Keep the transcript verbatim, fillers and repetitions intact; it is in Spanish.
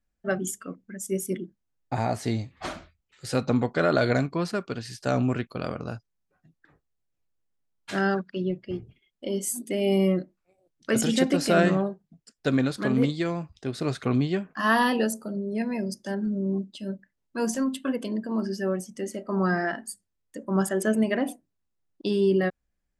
Babisco, por así decirlo. Ah, sí. O sea, tampoco era la gran cosa, pero sí estaba muy rico, la verdad. Ah, ok, ok. Este, ¿Qué pues otros fíjate chetos que hay? no, También los mande. colmillo. ¿Te gustan los colmillo? Ah, los colmillos me gustan mucho. Me gustan mucho porque tienen como su saborcito, o sea, como a, como a salsas negras. Y la